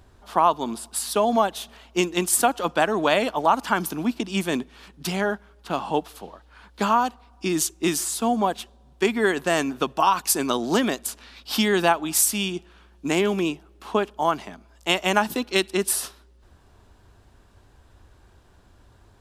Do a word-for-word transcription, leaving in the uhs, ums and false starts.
problems so much, in, in such a better way, a lot of times than we could even dare to hope for. God is, is so much bigger than the box and the limits here that we see Naomi put on him. And, and I think it, it's,